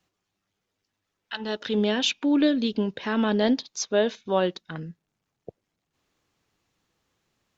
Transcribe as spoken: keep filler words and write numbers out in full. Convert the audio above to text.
An der Primärspule liegen permanent zwölf Volt an.